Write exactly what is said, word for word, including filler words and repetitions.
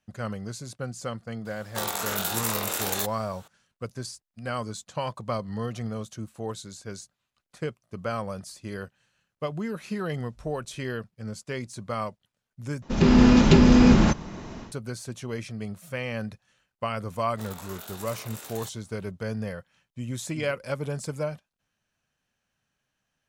coming. This has been something that has been brewing for a while, but this now this talk about merging those two forces has tipped the balance here. But we're hearing reports here in the States about the of this situation being fanned by the Wagner Group, the Russian forces that have been there. Do you see evidence of that?